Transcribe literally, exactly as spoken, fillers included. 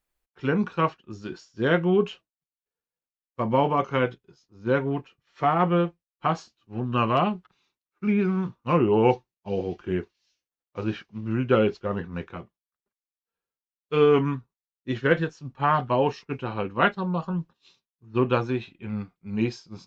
Klemmkraft ist sehr gut. Verbaubarkeit ist sehr gut. Farbe passt wunderbar. Fliesen, na ja, auch okay. Also ich will da jetzt gar nicht meckern. Ähm, ich werde jetzt ein paar Bauschritte halt weitermachen, so dass ich im nächsten